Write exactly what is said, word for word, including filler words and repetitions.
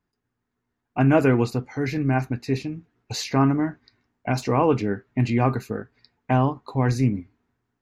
Another was the Persian mathematician, astronomer, astrologer and geographer Al-Khwarizmi.